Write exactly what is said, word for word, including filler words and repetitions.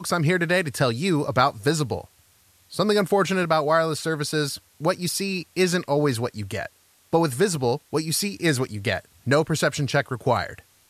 I'm here today to tell you about Visible. Something unfortunate about wireless services, what you see isn't always what you get. But with Visible, what you see is what you get. No perception check required.